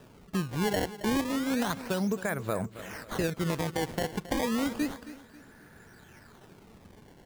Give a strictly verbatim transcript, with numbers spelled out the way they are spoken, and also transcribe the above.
Pedir a eliminação do carvão. cento e noventa e sete países